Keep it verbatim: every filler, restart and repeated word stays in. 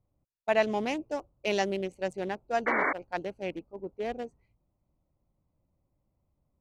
Para el momento, en la administración actual de nuestro alcalde Federico Gutiérrez